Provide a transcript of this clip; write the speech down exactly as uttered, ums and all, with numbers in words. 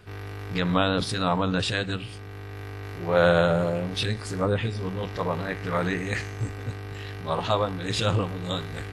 جمعنا نفسنا وعملنا شادر، ومش هنكتب عليه حزب النور طبعا، هنكتب عليه ايه مرحبا بشهر رمضان يعني.